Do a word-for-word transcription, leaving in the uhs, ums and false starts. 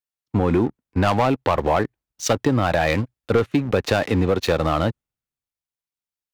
മോലു, നവാൽ പർവാൾ, സത്യനാരായൺ, റഫീഖ് ബച്ച എന്നിവർ ചേർന്നാണ്